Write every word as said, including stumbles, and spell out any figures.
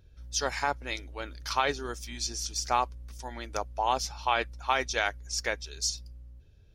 start happening when Kaiser refuses to stop performing the Boss Hijack sketches.